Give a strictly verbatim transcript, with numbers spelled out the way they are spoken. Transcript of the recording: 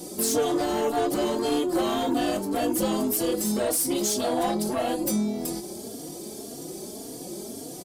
Przenowodzony komet pędzący w kosmiczną otchłań.